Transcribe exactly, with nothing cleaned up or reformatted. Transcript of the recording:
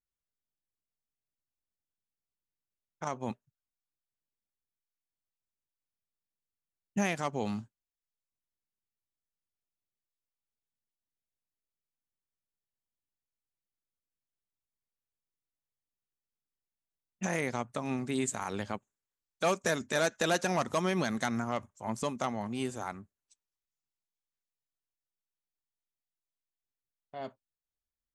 ครับผมใช่ครับผมใช่ครับต้องที่อีสานเลยครับแล้วแต่แต่ละแต่ละจังหวัดก็ไม่เหมือนกันนะครับของส้มตำของที่อีสานครับ